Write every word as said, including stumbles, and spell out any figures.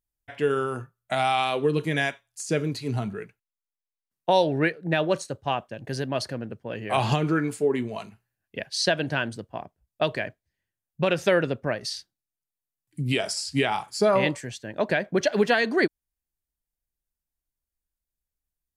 uh, we're looking at seventeen hundred. Oh, re- now what's the pop then? Because it must come into play here. one hundred forty-one. Yeah, seven times the pop. Okay, but a third of the price. Yes. Yeah. So interesting. Okay, which which I agree.